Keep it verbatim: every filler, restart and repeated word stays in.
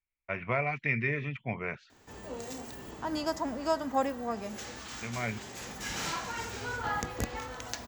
Mas vai lá atender e a gente conversa. 아니 이거 좀 이거 좀 버리고 가게. Até mais.